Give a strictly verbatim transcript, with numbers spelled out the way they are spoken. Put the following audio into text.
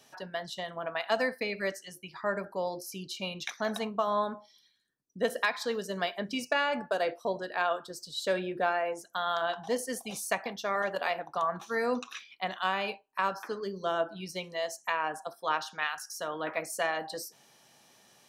To mention one of my other favorites is the Heart of Gold Sea Change Cleansing Balm. This actually was in my empties bag, but I pulled it out just to show you guys. Uh, this is the second jar that I have gone through, and I absolutely love using this as a flash mask. So like I said, just